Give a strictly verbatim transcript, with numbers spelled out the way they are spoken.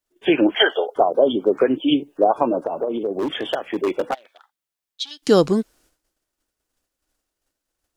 这种制度找到一个根基，然后呢找到一个维持下去的一个办法。